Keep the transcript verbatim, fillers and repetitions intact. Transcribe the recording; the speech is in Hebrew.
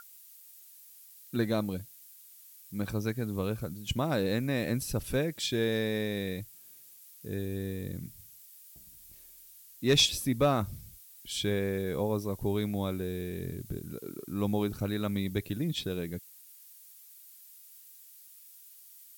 לגמרי. מחזק את דבריך. תשמע, אין, אין ספק ש... יש סיבה שאור הזרקורים הוא על... לא מוריד חלילה מבקי לינץ' לרגע.